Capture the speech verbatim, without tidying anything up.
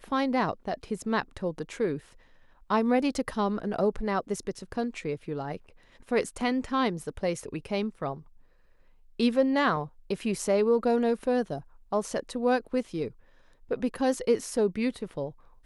find out that his map told the truth, I'm ready to come and open out this bit of country, if you like, for it's ten times the place that we came from. Even now, if you say we'll go no further, I'll set to work with you, but because it's so beautiful,